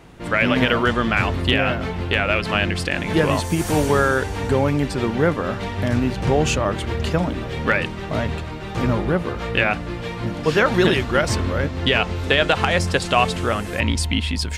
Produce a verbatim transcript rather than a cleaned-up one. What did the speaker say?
right? Like yeah. at a river mouth. Yeah. yeah. Yeah, that was my understanding as yeah, well. Yeah, these people were going into the river, and these bull sharks were killing them. Right. Like, in a river. Yeah. Well, they're really aggressive, right? Yeah. They have the highest testosterone of any species of